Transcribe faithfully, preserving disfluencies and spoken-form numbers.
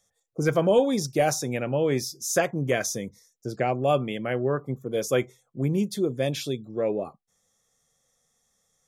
Because if I'm always guessing and I'm always second guessing, does God love me? Am I working for this? Like, we need to eventually grow up.